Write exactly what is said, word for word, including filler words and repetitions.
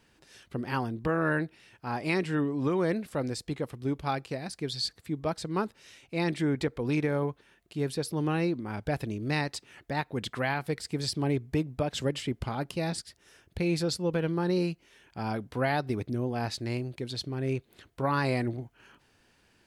From Alan Byrne. Uh, Andrew Lewin from the Speak Up for Blue podcast gives us a few bucks a month. Andrew DiPolito gives us a little money. Uh, Bethany Met. Backwoods Graphics gives us money. Big Bucks Registry Podcast pays us a little bit of money. Uh, Bradley with no last name gives us money. Brian